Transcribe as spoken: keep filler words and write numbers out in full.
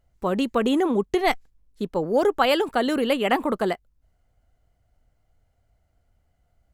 படி படின்னு முட்டுனேன், இப்ப ஒரு பயலும் கல்லூரில இடம் கொடுக்கல.